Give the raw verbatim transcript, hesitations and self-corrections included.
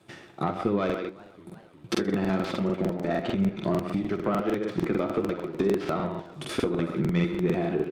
I feel like they're going to have so much more backing on future projects because I feel like with this, I don't feel like maybe they had